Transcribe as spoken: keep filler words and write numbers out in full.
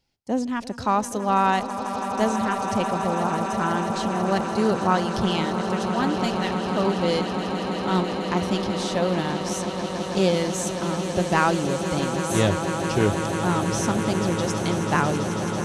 Doesn't have to cost a lot. Doesn't have to take a whole lot of time. But you know what? Do it while you can. If there's one thing that COVID, um, I think, has shown us is um, the value of things. Yeah, true. Um, some things are just invaluable.